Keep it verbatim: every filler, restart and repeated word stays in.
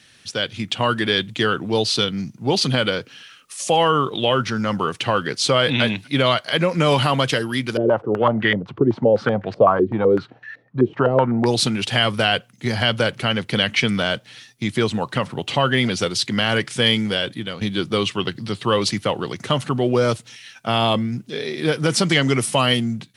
that he targeted Garrett Wilson. Wilson had a far larger number of targets. So I, mm. I you know, I, I don't know how much I read to that after one game. It's a pretty small sample size. You know, is does Stroud and Wilson just have that have that kind of connection that he feels more comfortable targeting? Is that a schematic thing that, you know, he just, those were the, the throws he felt really comfortable with? Um, that's something I'm going to find